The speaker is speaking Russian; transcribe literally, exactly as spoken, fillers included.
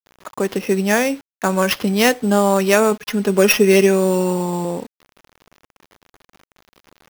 какой-то фигней, а может и нет, но я почему-то больше верю